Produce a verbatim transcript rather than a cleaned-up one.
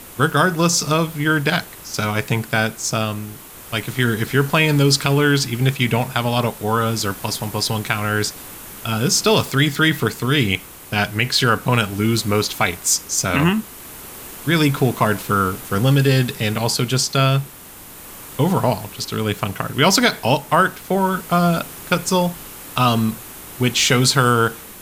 regardless of your deck. So I think that's um, like if you're if you're playing those colors, even if you don't have a lot of auras or plus one plus one counters, uh, this is still a three three for three that makes your opponent lose most fights. So mm-hmm. really cool card for for limited, and also just uh, overall just a really fun card. We also got alt art for uh, Quetzal, um, which shows her